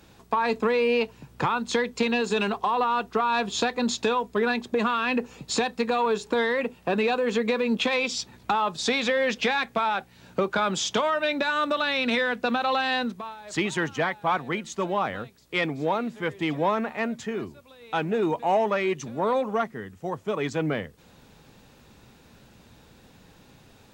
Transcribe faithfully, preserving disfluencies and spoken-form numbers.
By three, Concertina's in an all-out drive, second still, three lengths behind. Set to go is third, and the others are giving chase of Caesar's Jackpot, who comes storming down the lane here at the Meadowlands by... Caesar's Jackpot reached the wire in one fifty-one and two, a new all-age world record for fillies and mares.